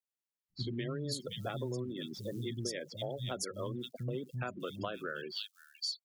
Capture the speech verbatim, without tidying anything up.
Sumerians, Babylonians, and Edomites all had their own clay tablet libraries.